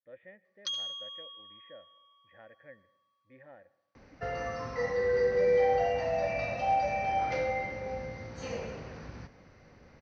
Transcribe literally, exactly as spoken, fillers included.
तशेंच ते भारताच्या ओडिशा, झारखंड, बिहार